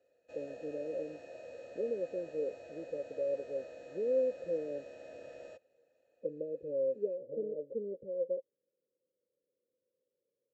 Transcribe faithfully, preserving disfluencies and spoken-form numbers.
things, you know, and one of the things that we talk about is like, your parents and my parents. Yeah, can, have, can you pause it?